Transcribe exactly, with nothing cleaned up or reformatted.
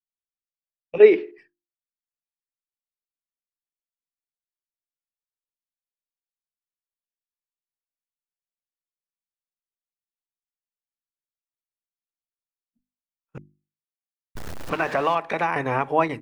เฮ้ยมันอาจจะรอดก็ได้นะเพราะว่าอย่าง